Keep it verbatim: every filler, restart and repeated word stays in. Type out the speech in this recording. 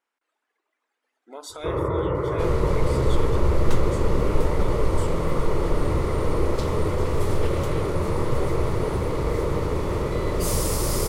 ما سعی خواهیم کرد اکسچنج